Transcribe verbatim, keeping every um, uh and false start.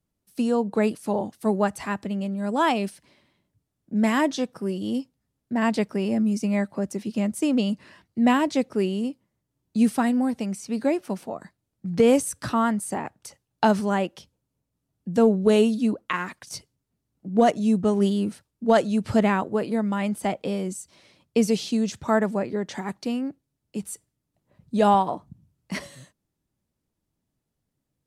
feel grateful for what's happening in your life, magically, magically, I'm using air quotes if you can't see me, magically, you find more things to be grateful for. This concept of like the way you act, what you believe, what you put out, what your mindset is, is a huge part of what you're attracting. It's y'all.